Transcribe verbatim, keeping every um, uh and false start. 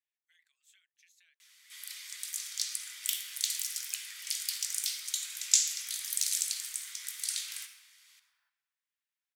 Very cool. So just to...